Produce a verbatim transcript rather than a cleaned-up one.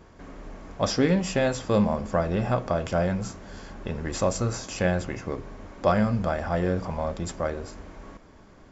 Australian shares firmed on Friday helped by giants in resources shares which were buoyed by higher commodities prices